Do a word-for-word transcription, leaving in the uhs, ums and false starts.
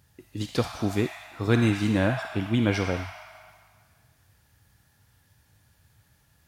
Victor Prouvé, René Wiener et Louis Majorelle.